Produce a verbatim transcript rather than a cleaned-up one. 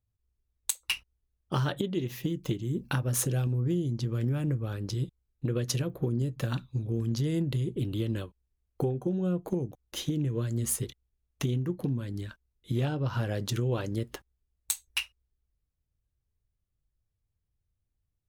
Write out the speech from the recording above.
Aha Idirifitiri abasiramu baingi banywani bangye nibakira kunyeta ngu ngyende ndye nabo. Kwonka omwaka ogu tihaine wanyesire, tindikumanya yaaba haragira owanyeta.